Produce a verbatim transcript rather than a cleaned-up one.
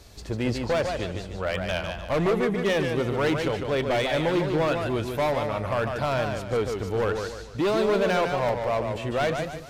to these questions right now. Our movie begins with Rachel, played by Emily Blunt, who has fallen on hard times post-divorce. Dealing with an alcohol problem, she writes,